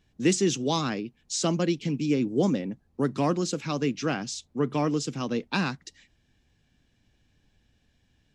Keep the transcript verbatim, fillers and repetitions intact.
This is why somebody can be a woman regardless of how they dress, regardless of how they act.